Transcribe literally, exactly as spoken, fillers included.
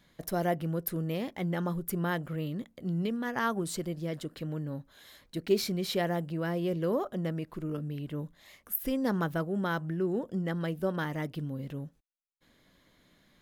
twa rangi mũtune na mahuti ma green nĩ maragucĩrĩria njũkĩ mũno. Njũkĩ ici nĩ cia rangi wa yellow na mĩkururo mĩirũ. Cina mathagu ma blue na maitho ma rangi mwerũ.